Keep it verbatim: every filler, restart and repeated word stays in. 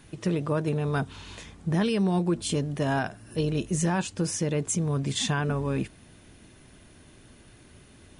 Pitali godinama da li je moguće da ili zašto se recimo Dišanovoj